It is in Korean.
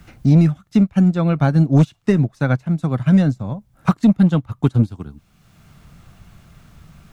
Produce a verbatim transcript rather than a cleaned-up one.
이미 확진 판정을 받은 오십 대 목사가 참석을 하면서 확진 판정 받고 참석을 해요.